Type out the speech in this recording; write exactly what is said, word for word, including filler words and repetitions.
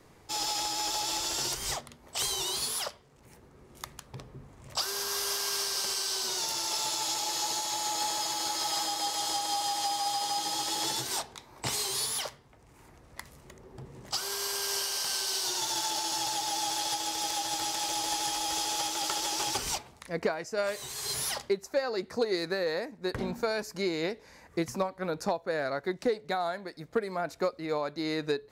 Okay, so it's fairly clear there that in first gear it's not going to top out. I could keep going, but you've pretty much got the idea that